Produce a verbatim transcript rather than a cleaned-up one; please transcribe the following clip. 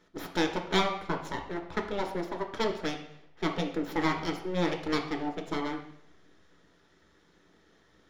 The stated blank concept that populations of a country have been considered as merely connected with each other.